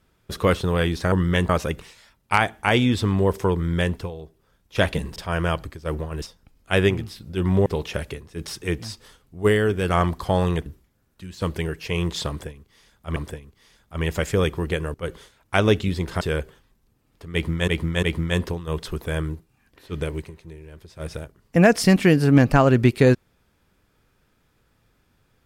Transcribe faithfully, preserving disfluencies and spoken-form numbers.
this question the way I use time. Mental, like I, I use them more for mental check-ins, timeout, because I want it. I think it's they're more mental check-ins. It's it's yeah. where that I'm calling it to do something or change something. I mean, something. I mean, if I feel like we're getting our, but I like using time to to make make make mental notes with them so that we can continue to emphasize that. And that's interesting mentality because